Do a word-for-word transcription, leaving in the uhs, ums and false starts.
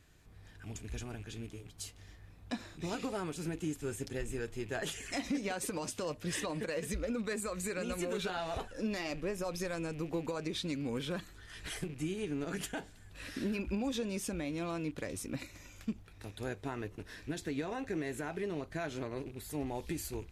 A muž mi kaže, moram, kaže mi Dimić. Blago vama što smo ti isto da se prezivate i dalje. Ja sam ostala pri svom prezimenu, bez obzira na muža. Nisi bužavala? Ne, bez obzira na dugogodišnjeg muža. Divno, da. Ni muža nisam menjala, ni prezime. To, to je pametno. Znaš šta, Jovanka me je zabrinula, kaže u svom opisu